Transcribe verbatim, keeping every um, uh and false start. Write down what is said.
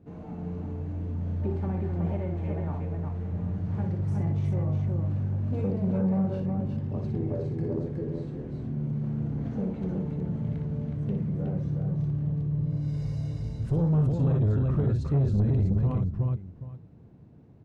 becoming from head and head off, one hundred percent sure. Thinking of much, what's the best of your experience? Thinking of you, thinking of us. Four months later, Chris is making progress.